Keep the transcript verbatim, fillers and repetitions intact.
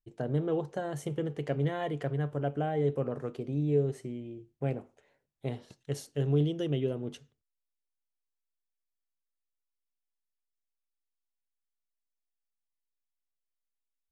Y también me gusta simplemente caminar y caminar por la playa y por los roqueríos y bueno, es, es, es muy lindo y me ayuda mucho.